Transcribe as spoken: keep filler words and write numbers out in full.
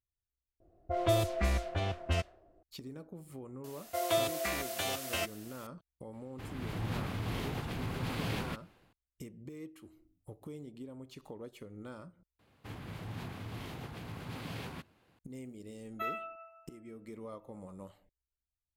kirina kuvvuunulwa n'ekiri eggwanga lyonna omuntu yonna ebbeetu okwenyigira mu kikolwa kyonna n'emirembe ebyogerwako muno.